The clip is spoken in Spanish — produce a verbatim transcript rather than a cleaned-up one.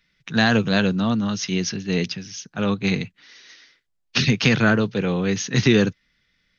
Claro, claro, no, no, sí, eso es de hecho, es algo que, que, que es raro, pero es, es divertido.